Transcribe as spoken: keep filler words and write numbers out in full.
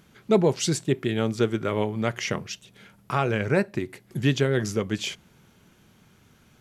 no bo wszystkie pieniądze wydawał na książki. Ale Retyk wiedział, jak zdobyć